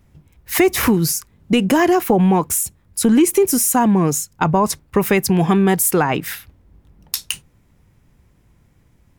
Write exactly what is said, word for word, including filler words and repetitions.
Faithfuls, they gather for mosques to listen to sermons about Prophet Muhammad's life.